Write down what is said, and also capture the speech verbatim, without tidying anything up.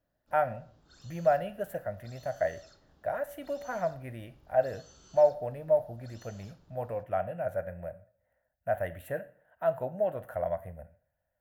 आं बिमानि गोसोखांथिनि थाखाय गासिबो फाहामगिरि आरो मावख'नि मावख'गिरिफोरनि मदद लानो नाजादोंमोन, नाथाय बिसोर आंखौ मदद खालामाखैमोन।